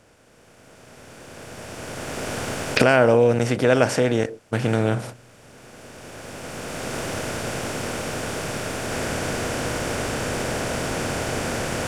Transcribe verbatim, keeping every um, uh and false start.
Claro, ni siquiera la serie, imagino yo.